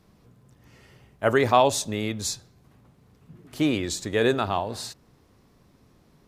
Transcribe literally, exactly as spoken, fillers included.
Every house needs keys to get in the house.